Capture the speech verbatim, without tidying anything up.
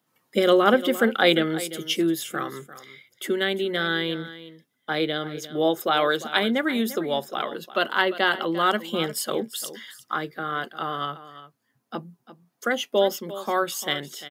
They had a lot of different items to choose from. two ninety-nine items, wallflowers. I never used the wallflowers, but I got a lot of hand soaps. I got uh, a, a fresh balsam car scent